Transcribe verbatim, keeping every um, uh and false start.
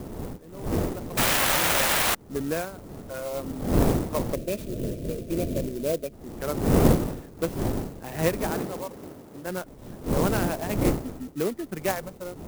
لله قداش في نفس الولادة والكلام ده، بس هيرجع علينا برضه ان انا لو انا هاجي لو انت ترجعي مثلا